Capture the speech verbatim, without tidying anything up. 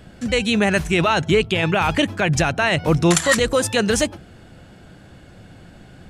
घंटे की मेहनत के बाद ये कैमरा आखिर कट जाता है और दोस्तों देखो इसके अंदर से